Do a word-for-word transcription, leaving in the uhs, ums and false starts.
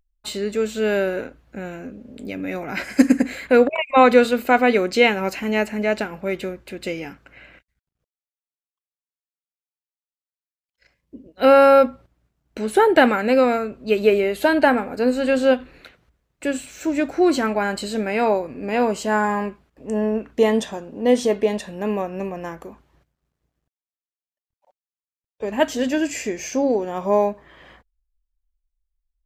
其实就是嗯也没有了，呃外贸就是发发邮件，然后参加参加展会就就这样。呃，不算代码，那个也也也算代码嘛，但是就是就是数据库相关的，其实没有没有像嗯编程那些编程那么那么那个。对，它其实就是取数，然后